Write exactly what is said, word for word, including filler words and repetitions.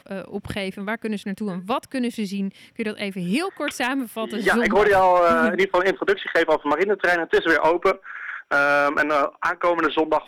uh, opgeven? Waar kunnen ze naartoe en wat kunnen ze zien? Kun je dat even heel kort samenvatten? Ja, zondag. Ik hoorde je al uh, in ieder geval een introductie geven over marineterrein. Het is weer open. Um, en uh, aankomende zondag